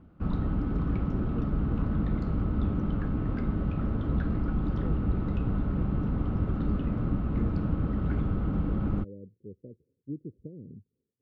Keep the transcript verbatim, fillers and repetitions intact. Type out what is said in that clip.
Which is fine.